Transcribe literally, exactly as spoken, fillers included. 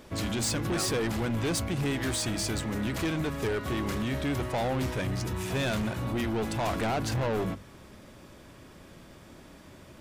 So just simply say, when this behavior ceases, when you get into therapy, when you do the following things, then we will talk. God's whole